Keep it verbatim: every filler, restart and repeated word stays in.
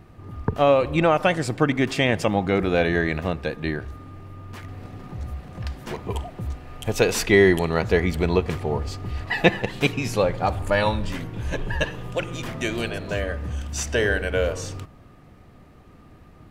Uh, you know, I think there's a pretty good chance I'm gonna go to that area and hunt that deer. Whoa. That's that scary one right there. He's been looking for us. He's like, I found you. What are you doing in there staring at us?